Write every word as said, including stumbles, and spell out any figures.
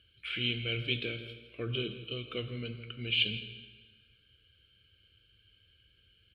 Dmitry Medvedev ordered a government commission